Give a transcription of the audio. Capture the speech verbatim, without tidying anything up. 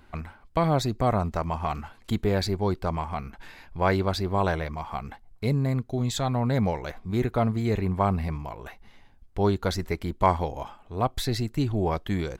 pahasi parantamahan, kipeäsi voitamahan, vaivasi valelemahan, ennen kuin sano nemolle, virkan vierin vanhemmalle. Poikasi teki pahoa, lapsesi tihua työtä.